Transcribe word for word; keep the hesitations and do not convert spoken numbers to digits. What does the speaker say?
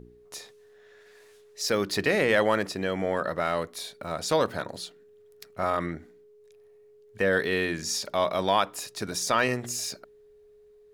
So today I wanted to know more about uh, solar panels. Um, there is a, a lot to the science